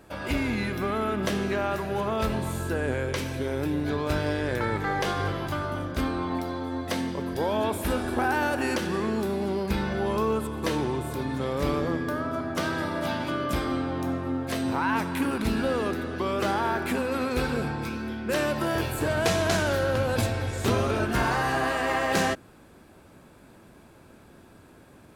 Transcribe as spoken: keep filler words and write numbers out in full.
Even got one second glance across the crowded room was close enough. I could look, but I could never touch. So tonight